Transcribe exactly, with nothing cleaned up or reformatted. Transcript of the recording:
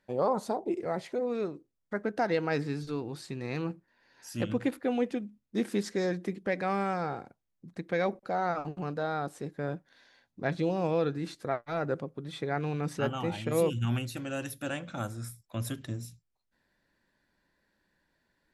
Eu, sabe, eu acho que eu frequentaria mais vezes o, o cinema. É porque Sim. fica muito difícil, que a gente tem que pegar uma, tem que pegar o carro, andar cerca mais de uma hora de estrada para poder chegar numa na Ah, cidade que não, tem aí sim, shopping. realmente é melhor esperar em casa, com certeza.